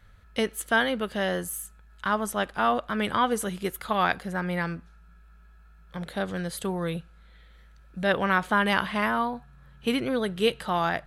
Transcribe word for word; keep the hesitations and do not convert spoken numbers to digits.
It's funny because I was like, oh, I mean, obviously he gets caught because, I mean, I'm, I'm covering the story. But when I find out how, he didn't really get caught.